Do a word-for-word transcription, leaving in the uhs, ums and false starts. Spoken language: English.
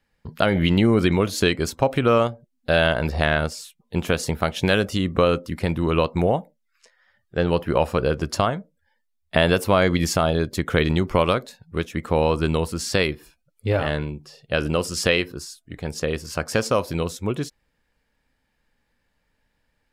I mean, we knew the multisig is popular uh, and has interesting functionality, but you can do a lot more than what we offered at the time. And that's why we decided to create a new product, which we call the Gnosis Safe. Yeah. And yeah, the Gnosis Safe is, you can say, is a successor of the Gnosis Multisig.